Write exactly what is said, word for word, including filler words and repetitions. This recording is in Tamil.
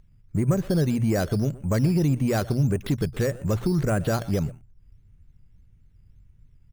விமர்சன ரீதியாகவும் வணிக ரீதியாகவும் வெற்றி பெற்ற வசூல் ராஜா எம்